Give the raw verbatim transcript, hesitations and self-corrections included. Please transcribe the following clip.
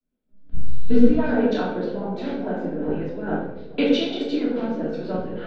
The C R H offers long-term flexibility as well. If changes to your process result in